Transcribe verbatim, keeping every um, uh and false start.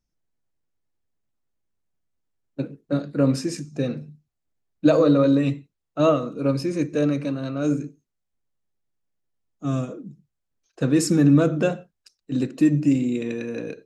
آه، رمسيس الثاني. لا، ولا ولا ايه؟ اه، رمسيس الثاني كان انا قصدي. اه. طب اسم المادة اللي بتدي